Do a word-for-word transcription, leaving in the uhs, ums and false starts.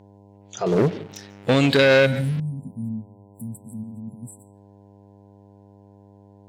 Hallo? Und äh,